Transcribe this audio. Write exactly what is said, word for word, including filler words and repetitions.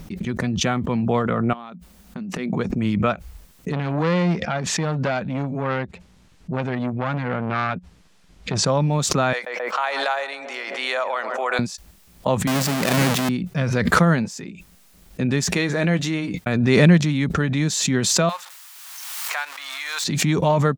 if you can jump on board or not and think with me. But in a way, I feel that your work, whether you want it or not, is almost like highlighting the idea or importance of using energy as a currency. In this case, energy, and the energy you produce yourself can be used if you over